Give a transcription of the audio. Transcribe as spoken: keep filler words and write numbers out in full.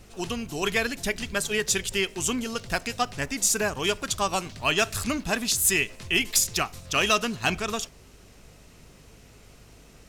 Udun Doğrugerlik Teknik Mesuliyet Şirketi uzun yıllık tədqiqat nəticəsində ro'yobga chiqargan hayotlikning parvishchisi X joylardan hamkordosh